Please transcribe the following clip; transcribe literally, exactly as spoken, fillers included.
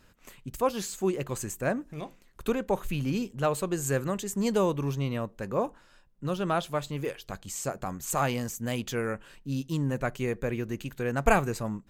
I tworzysz swój ekosystem, no. który po chwili dla osoby z zewnątrz jest nie do odróżnienia od tego, no, że masz właśnie, wiesz, taki tam Science, Nature i inne takie periodyki, które naprawdę są